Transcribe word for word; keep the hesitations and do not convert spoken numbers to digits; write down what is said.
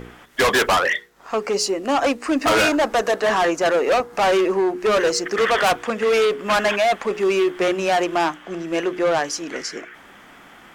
ပြောပြပါတယ်ဟုတ်ကဲ့ရှင်နော်အဲ့ဖွံ့ဖြိုးရေးနဲ့ပတ်သက်တဲ့ဟာတွေကြတော့ရောဘာဟိုပြောလဲရှင်သူတို့ဘက်ကဖွံ့ဖြိုးရေးမြန်မာနိုင်ငံရဲ့ဖွံ့ဖြိုးရေးဘယ်နေရာတွေမှာကူညီမယ်လို့ပြောတာရှိလဲရှင်